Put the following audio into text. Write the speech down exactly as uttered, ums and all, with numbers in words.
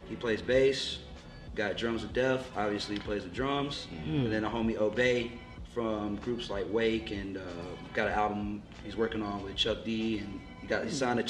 He plays bass, got Drums of Death, obviously he plays the drums. Mm. And then a homie Obey from groups like Wake, and uh, got an album he's working on with Chuck D, and he got he signed to